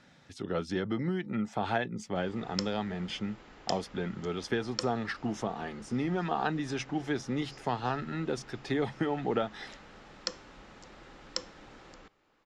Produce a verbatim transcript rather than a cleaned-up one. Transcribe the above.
sogar sehr bemühten Verhaltensweisen anderer Menschen ausblenden würde. Das wäre sozusagen Stufe eins. Nehmen wir mal an, diese Stufe ist nicht vorhanden, das Kriterium oder